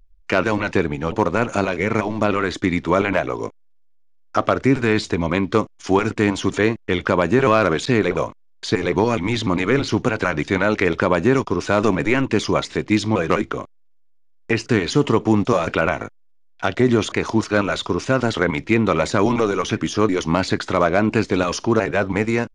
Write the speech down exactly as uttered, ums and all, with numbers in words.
Cada una terminó por dar a la guerra un valor espiritual análogo. A partir de este momento, fuerte en su fe, el caballero árabe se elevó. Se elevó al mismo nivel supratradicional que el caballero cruzado mediante su ascetismo heroico. Este es otro punto a aclarar. Aquellos que juzgan las cruzadas remitiéndolas a uno de los episodios más extravagantes de la oscura Edad Media,